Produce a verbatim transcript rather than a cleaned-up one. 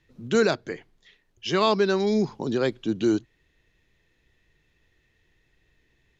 de la paix. Gérard Benamou, en direct de